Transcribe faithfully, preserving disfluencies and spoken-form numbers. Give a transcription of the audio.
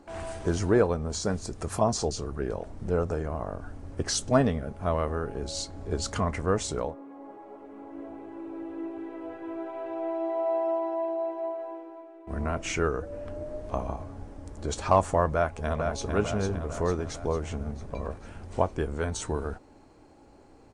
is real in the sense that the fossils are real. There they are. Explaining it, however, is, is controversial. We're not sure uh, just how far back Andax originated before the explosion, or what the events were.